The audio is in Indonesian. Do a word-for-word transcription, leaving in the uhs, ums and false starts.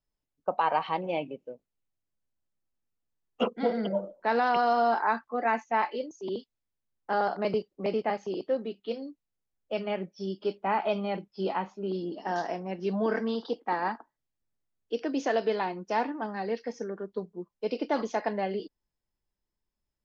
keparahannya gitu. Mm-mm. Kalau aku rasain sih, uh, med- meditasi itu bikin energi kita, energi asli, uh, energi murni kita, itu bisa lebih lancar mengalir ke seluruh tubuh. Jadi kita bisa kendali